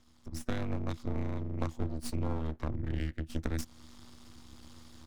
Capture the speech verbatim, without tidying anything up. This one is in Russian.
постоянно находятся новые там и какие-то